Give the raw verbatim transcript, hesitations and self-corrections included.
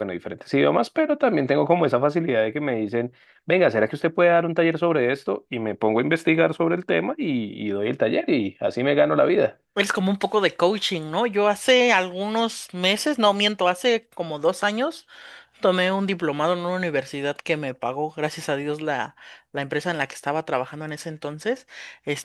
bueno, diferentes idiomas, pero también tengo como esa facilidad de que me dicen, venga, ¿será que usted puede dar un taller sobre esto? Y me pongo a investigar sobre el tema y, y doy el taller y así me gano la vida. Es como un poco de coaching, ¿no? Yo hace algunos meses, no miento, hace como dos años, tomé un diplomado en una universidad que me pagó, gracias a Dios, la, la empresa en la que estaba trabajando en ese entonces.